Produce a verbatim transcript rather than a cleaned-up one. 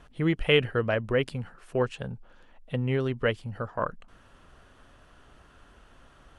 He repaid her by breaking her fortune and nearly breaking her heart.